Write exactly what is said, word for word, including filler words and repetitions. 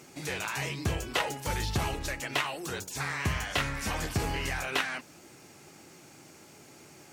Then I ain't gon' go for this tone checking all the time. Talking to me out of line.